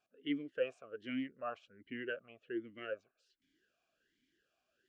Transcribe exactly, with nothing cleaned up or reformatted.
The evil face of a giant Martian peered at me through the visors.